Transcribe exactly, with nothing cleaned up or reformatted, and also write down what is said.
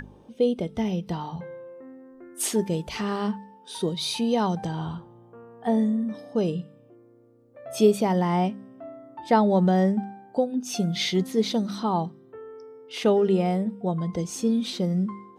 微的带到，赐给他所需要的恩惠。接下来，让我们恭请十字圣号，收敛我们的心神，